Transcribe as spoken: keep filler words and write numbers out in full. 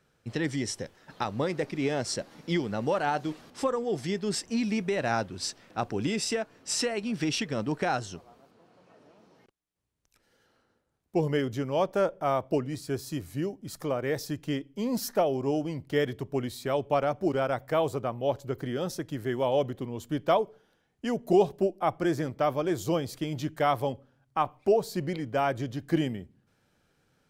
Entrevista. A mãe da criança e o namorado foram ouvidos e liberados. A polícia segue investigando o caso. Por meio de nota, a Polícia Civil esclarece que instaurou um inquérito policial para apurar a causa da morte da criança que veio a óbito no hospital e o corpo apresentava lesões que indicavam a possibilidade de crime.